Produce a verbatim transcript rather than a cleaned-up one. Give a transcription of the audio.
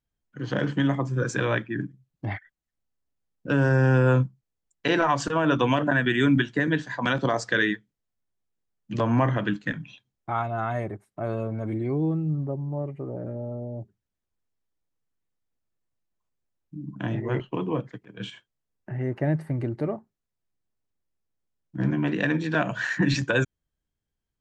مش عارف مين اللي حاطط الأسئلة العجيبة دي. آه... إيه العاصمة اللي دمرها نابليون بالكامل في حملاته العسكرية؟ دمرها بالكامل. انا عارف آه نابليون دمر آه أيوه هي خد وقتك يا باشا. هي كانت في انجلترا. أنا مالي، أنا مش دعوة. مش عايز.